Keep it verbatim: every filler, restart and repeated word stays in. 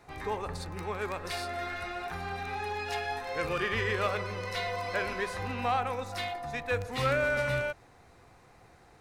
todas nuevas, que morirían en mis manos si te fueras.